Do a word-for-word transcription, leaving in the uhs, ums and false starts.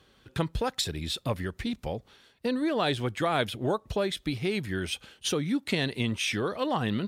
complexities of your people and realize what drives workplace behaviors so you can ensure alignment